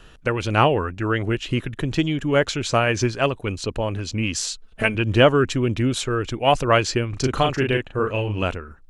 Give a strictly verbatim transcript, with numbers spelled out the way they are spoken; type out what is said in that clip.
There was an hour during which he could continue to exercise his eloquence upon his niece, and endeavor to induce her to authorize him to contradict her own letter.